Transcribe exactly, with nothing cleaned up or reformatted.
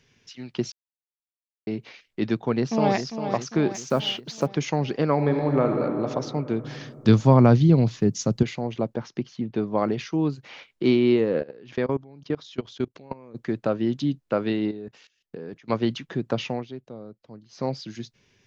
C'est une question et, et de Ouais, connaissances ouais, parce que ouais. ça, ch- ça te change énormément la, la- la façon de, de voir la vie en fait. Ça te change la perspective de voir les choses. Et euh, je vais rebondir sur ce point que tu avais dit. T'avais, euh, tu m'avais dit que tu as changé ta, ton licence juste